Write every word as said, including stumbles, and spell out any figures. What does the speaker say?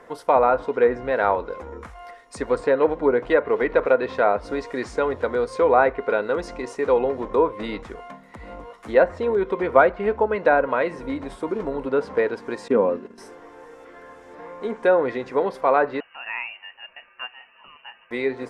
vamos falar sobre a esmeralda. Se você é novo por aqui, aproveita para deixar a sua inscrição e também o seu like para não esquecer ao longo do vídeo. E assim o YouTube vai te recomendar mais vídeos sobre o mundo das pedras preciosas. Então, gente, vamos falar de verdes